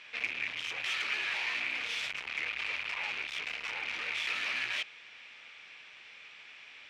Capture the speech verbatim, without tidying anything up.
Exhausted minds forget the promise of progress and understanding.